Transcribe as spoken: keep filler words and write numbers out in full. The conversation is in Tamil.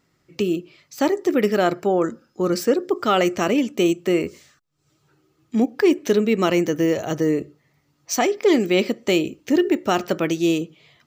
வெட்டி சரித்து விடுகிறார் போல் ஒரு செருப்பு காலை தரையில் தேய்த்து முக்கை திரும்பி மறைந்தது. அது சைக்கிளின் வேகத்தை திரும்பி பார்த்தபடியே